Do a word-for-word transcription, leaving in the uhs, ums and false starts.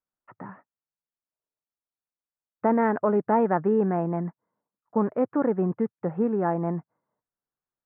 Tänään oli päivä viimeinen, kun eturivin tyttö Hiljainen